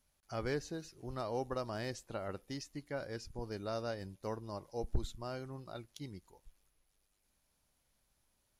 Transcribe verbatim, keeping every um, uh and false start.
A veces, una obra maestra artística es modelada en torno al opus magnum alquímico.